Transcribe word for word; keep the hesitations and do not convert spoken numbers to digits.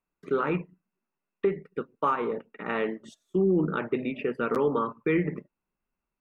lighted the fire, and soon a delicious aroma filled